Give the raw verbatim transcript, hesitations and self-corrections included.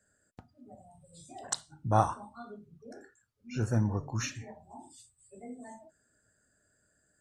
Bah, je vais me recoucher.